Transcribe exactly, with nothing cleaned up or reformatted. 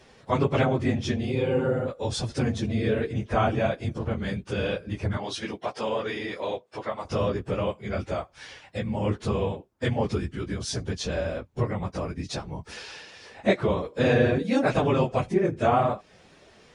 Quando parliamo di engineer o software engineer in Italia impropriamente li chiamiamo sviluppatori o programmatori, però in realtà è molto, è molto di più di un semplice programmatore, diciamo. Ecco, eh, io in realtà volevo partire da